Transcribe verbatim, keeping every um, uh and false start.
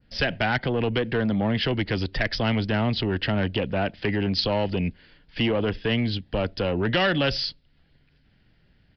set back a little bit during the morning show because the text line was down, so we were trying to get that figured and solved and a few other things. But uh, regardless,